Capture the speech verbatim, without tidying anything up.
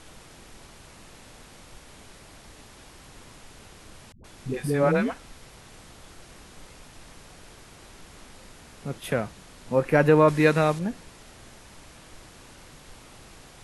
कैसे बारे में? अच्छा, और क्या जवाब दिया था आपने?